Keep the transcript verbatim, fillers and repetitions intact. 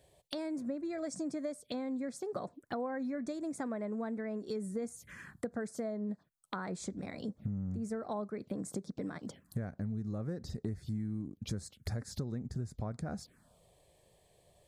And maybe you're listening to this and you're single, or you're dating someone and wondering, is this the person I should marry? Mm. These are all great things to keep in mind. Yeah. And we'd love it if you just text a link to this podcast